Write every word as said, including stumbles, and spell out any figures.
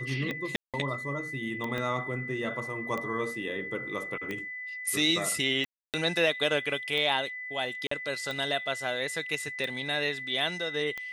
los minutos, luego las horas y no me daba cuenta y ya pasaron cuatro horas y ahí per- las perdí. Sí, Está... sí, totalmente de acuerdo. Creo que a cualquier persona le ha pasado eso, que se termina desviando de